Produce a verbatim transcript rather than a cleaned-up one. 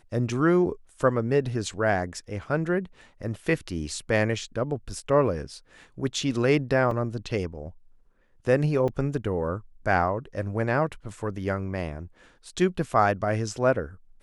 and drew from amid his rags a hundred and fifty Spanish double pistoles, which he laid down on the table. Then he opened the door, bowed, and went out before the young man, stupefied by his letter.